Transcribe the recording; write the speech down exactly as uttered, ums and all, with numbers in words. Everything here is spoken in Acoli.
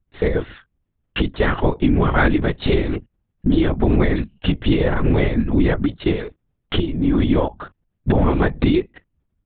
F ki cako i mwaka alip acel mia abongwen ki pyera angwen wi abicel ki New York, boma madit.